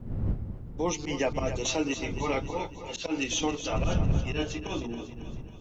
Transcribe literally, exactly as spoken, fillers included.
Bost mila bat esalditik gorako esaldi-sorta bat idatziko dugu.